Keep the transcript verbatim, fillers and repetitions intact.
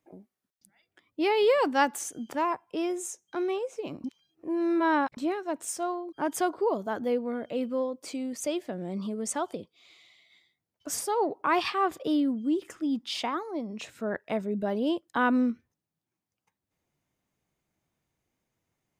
Yeah, yeah, that's that is amazing. Mm, uh, yeah, that's so that's so cool that they were able to save him and he was healthy. So I have a weekly challenge for everybody. Um,